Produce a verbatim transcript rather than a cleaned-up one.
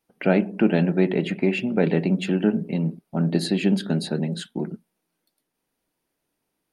Tried to renovate education by letting children in on decisions concerning school.